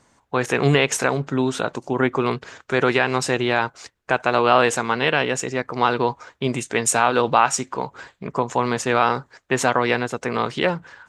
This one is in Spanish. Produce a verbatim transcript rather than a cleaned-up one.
o este, un extra, un plus a tu currículum, pero ya no sería catalogado de esa manera, ya sería como algo indispensable o básico conforme se va desarrollando esta tecnología.